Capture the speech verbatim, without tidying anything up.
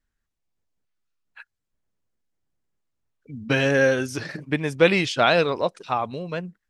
بز... بالنسبه لي شعائر الاضحى عموما